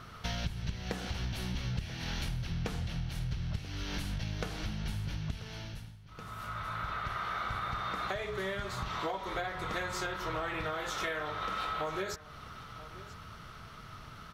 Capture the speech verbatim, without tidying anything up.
Hey fans, welcome back to Penn Central ninety-nine's channel. On this